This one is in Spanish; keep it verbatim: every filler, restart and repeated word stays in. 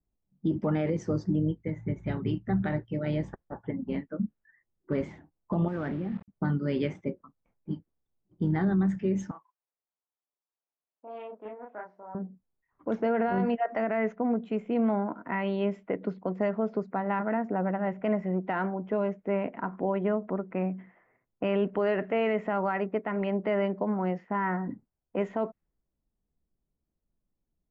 y poner esos límites desde ahorita para que vayas aprendiendo, pues, cómo lo haría cuando ella esté contigo. Y nada más que eso. Sí, tienes razón. Pues de verdad, Pues, amiga, te agradezco muchísimo ahí este tus consejos, tus palabras. La verdad es que necesitaba mucho este apoyo porque el poderte desahogar y que también te den como esa esa